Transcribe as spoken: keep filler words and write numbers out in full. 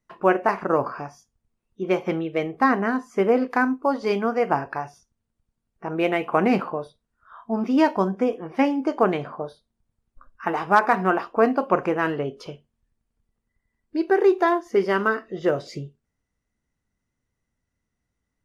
puertas rojas, y desde mi ventana se ve el campo lleno de vacas. También hay conejos. Un día conté veinte conejos. A las vacas no las cuento porque dan leche. Mi perrita se llama Josie.